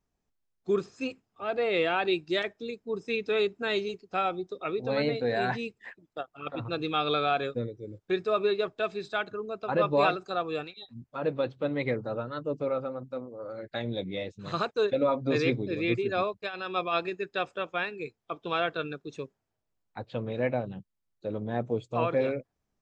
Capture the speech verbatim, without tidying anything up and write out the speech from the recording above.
कुर्सी। अरे यार एग्जैक्टली कुर्सी ही तो है, इतना इजी था अभी तो, अभी तो वही मैंने तो यार। इजी पूछा, आप इतना दिमाग लगा रहे हो। चलो चलो। फिर तो अभी जब टफ स्टार्ट करूंगा तब अरे तो आपकी बहुत। हालत खराब हो जानी है। अरे बचपन में खेलता था ना, तो थोड़ा सा मतलब टाइम लग गया इसमें। हाँ तो चलो आप रे, दूसरी पूछो, रेडी दूसरी रहो, पूछो। क्या नाम है, अब आगे से टफ टफ आएंगे। अब तुम्हारा टर्न है, पूछो। अच्छा मेरा टर्न है। चलो मैं पूछता हूँ और क्या। फिर।